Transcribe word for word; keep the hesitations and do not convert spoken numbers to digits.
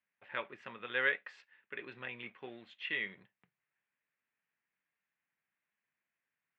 helped with some of the lyrics, but it was mainly Paul's tune.